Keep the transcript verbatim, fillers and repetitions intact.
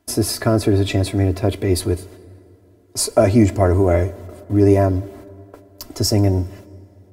This concert is a chance for me to touch base with a huge part of who I really am, to sing in